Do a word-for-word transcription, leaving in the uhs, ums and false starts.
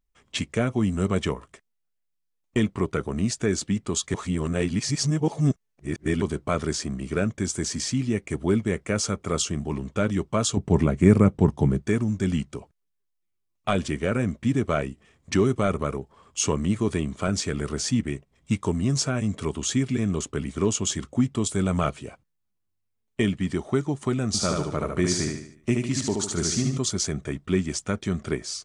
Chicago y Nueva York. El protagonista es Vitos Kehionailisis-Nebohmu, heredero de padres inmigrantes de Sicilia que vuelve a casa tras su involuntario paso por la guerra por cometer un delito. Al llegar a Empire Bay, Joe Bárbaro, su amigo de infancia, le recibe y comienza a introducirle en los peligrosos circuitos de la mafia. El videojuego fue lanzado para P C, Xbox trescientos sesenta y PlayStation tres.